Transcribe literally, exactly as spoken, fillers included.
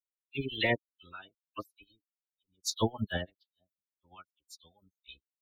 We let life proceed in its own direction toward its own fate.